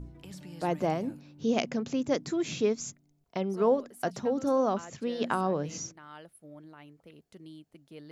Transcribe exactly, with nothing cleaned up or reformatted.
By then, he had completed two shifts and wrote a total of three hours.